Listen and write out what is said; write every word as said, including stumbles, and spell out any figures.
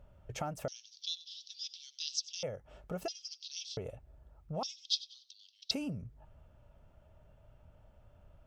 a transfer player, but if they want to play for you, why would you want them on your team?